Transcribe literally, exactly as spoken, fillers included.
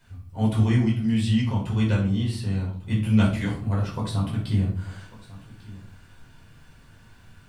Entouré, oui, de musique, entouré d'amis c'est, et de nature. Voilà, je crois que c'est un truc qui est...